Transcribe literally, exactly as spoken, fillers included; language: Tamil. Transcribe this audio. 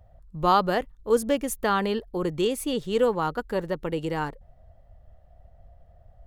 பாபர் உஸ்பெகிஸ்தானில் ஒரு தேசிய ஹீரோவாக கருதப்படுகிறார்.